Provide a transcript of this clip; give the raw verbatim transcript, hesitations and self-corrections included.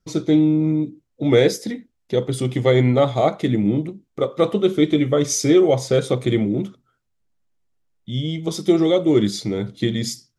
Você tem o mestre, que é a pessoa que vai narrar aquele mundo. Para todo efeito, ele vai ser o acesso àquele mundo. E você tem os jogadores, né? Que eles